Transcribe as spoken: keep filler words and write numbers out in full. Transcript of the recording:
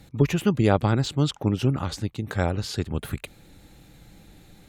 بہٕ چھس نہٕ بیابانس منٛز کُنہ زوٚن آسنہٕ کس خیالس سۭتۍ متفق ۔